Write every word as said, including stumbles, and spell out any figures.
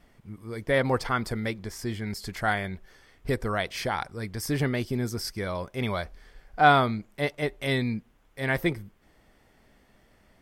like they have more time to make decisions to try and hit the right shot. Like decision making is a skill anyway. Um, and, and, and I think